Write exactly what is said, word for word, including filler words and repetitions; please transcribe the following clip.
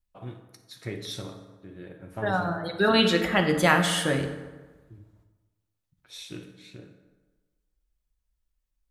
嗯，可以吃嘛，对不对？很放松。对啊，也不用一直看着加水。是是。